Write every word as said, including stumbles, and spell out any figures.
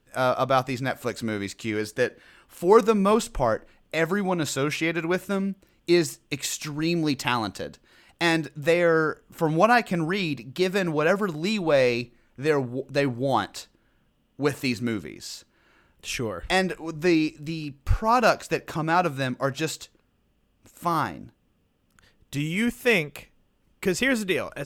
uh, about these Netflix movies, Q, is that for the most part, everyone associated with them is extremely talented. And they're, from what I can read, given whatever leeway they're, they want with these movies. Sure. And the the products that come out of them are just fine. Do you think, because here's the deal,